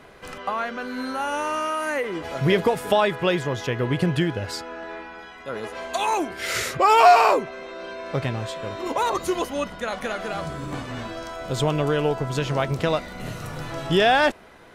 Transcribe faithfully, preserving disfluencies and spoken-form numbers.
I'm alive. We have got five blaze rods, Jago. We can do this. There he is. Oh! Oh! Okay, nice. You got it. Oh, two more spawn. Get out, get out, get out. There's one in a real awkward position where I can kill it. Yeah.